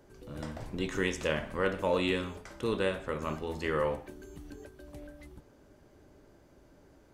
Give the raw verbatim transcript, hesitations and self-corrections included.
uh, decrease the red value to the, for example, zero.